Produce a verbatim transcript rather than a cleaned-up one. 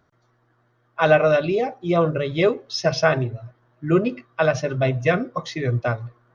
A la rodalia hi ha un relleu sassànida, l'únic a l'Azerbaidjan occidental.